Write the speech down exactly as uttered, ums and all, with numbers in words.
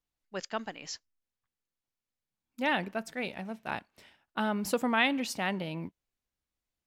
with companies. Yeah, that's great. I love that. Um, so from my understanding,